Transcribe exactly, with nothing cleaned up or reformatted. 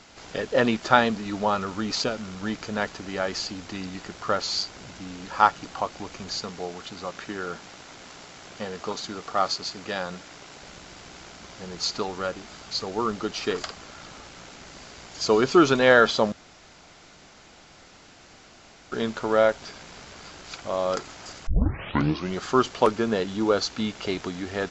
At any time that you want to reset and reconnect to the I C D, you could press the hockey puck looking symbol, which is up here, and it goes through the process again, and it's still ready. So we're in good shape. So if there's an error somewhere incorrect, uh, when you first plugged in that U S B cable, you had